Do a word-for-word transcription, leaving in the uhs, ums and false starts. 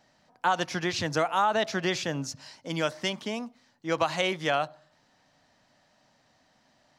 are the traditions, or are there traditions in your thinking, your behavior,